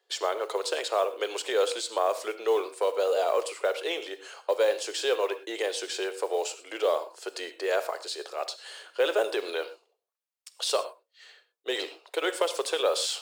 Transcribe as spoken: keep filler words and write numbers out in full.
og konverteringsrater, men måske også lige så meget flytte nålen for, hvad er auto-subscribes egentlig, og hvad er en succes, og når det ikke er en succes for vores lyttere, fordi det er faktisk et ret relevant emne. Så, Mikkel, kan du ikke først fortælle os,